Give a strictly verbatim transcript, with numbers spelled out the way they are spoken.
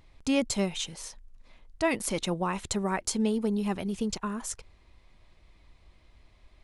Dear Tertius, don't set your wife to write to me when you have anything to ask.